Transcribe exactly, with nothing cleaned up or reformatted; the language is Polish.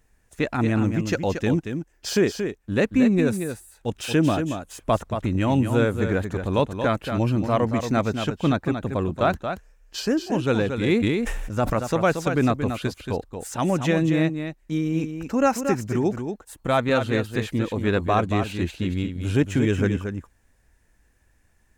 a mianowicie o tym, czy lepiej jest otrzymać w spadku pieniądze, wygrać totolotka, czy może zarobić nawet szybko na kryptowalutach, czy może lepiej zapracować sobie na to wszystko samodzielnie i która z tych dróg sprawia, że jesteśmy o wiele bardziej szczęśliwi w życiu, jeżeli